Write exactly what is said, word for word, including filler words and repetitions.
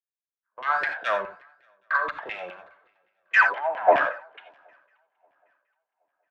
Limestone, protein, and Walmart.